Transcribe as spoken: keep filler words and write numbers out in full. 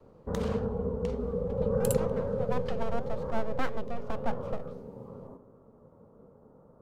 Investigate the score without making separate trips.